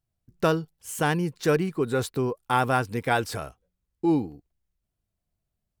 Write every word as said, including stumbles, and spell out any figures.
तल सानी चरीको जस्तो आवाज निकाल्छ, ऊ।